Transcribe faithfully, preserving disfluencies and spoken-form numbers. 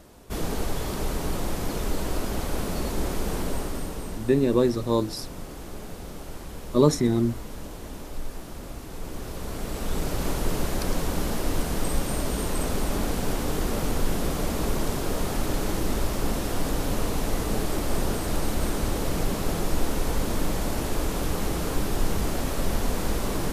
الدنيا بايظة خالص. خلاص يا عم.